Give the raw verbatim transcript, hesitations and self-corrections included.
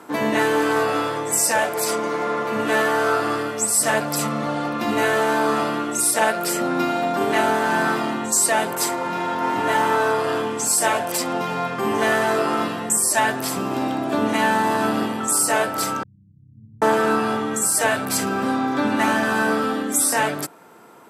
Nam Sat, Nam Sat, Nam Sat, Nam Sat, Nam Sat, Nam Sat, Nam Sat, Nam Sat, Nam Sat.